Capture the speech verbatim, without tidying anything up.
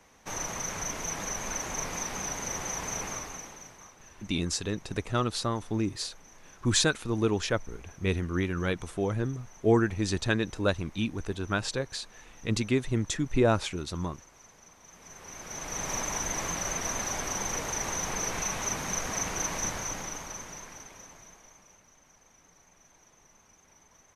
The incident to the Count of Saint Felice, who sent for the little shepherd, made him read and write before him, ordered his attendant to let him eat with the domestics, and to give him two piastres a month.